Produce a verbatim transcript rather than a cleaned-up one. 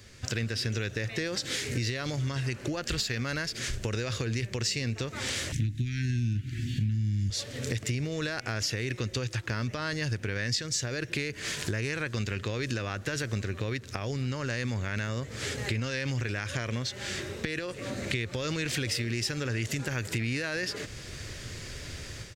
treinta centros de testeos y llevamos más de cuatro semanas por debajo del diez por ciento, lo cual nos estimula a seguir con todas estas campañas de prevención, saber que la guerra contra el COVID, la batalla contra el COVID aún no la hemos ganado, que no debemos relajarnos, pero que podemos ir flexibilizando las distintas actividades.